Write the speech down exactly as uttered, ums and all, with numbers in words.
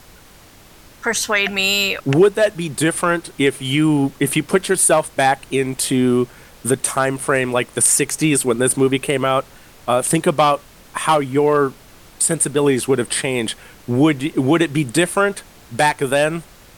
persuade me. Would that be different if you if you put yourself back into the time frame like the sixties when this movie came out? Uh, think about how your sensibilities would have changed. Would would it be different back then